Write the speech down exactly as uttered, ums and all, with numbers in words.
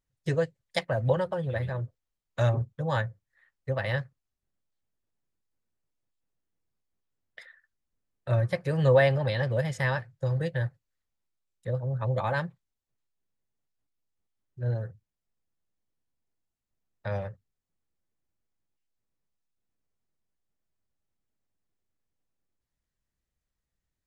chưa có chắc là bố nó có như vậy không. Ờ đúng rồi, kiểu vậy á. Ờ chắc kiểu người quen của mẹ nó gửi hay sao á, tôi không biết nữa, kiểu không không rõ lắm. Nên là ờ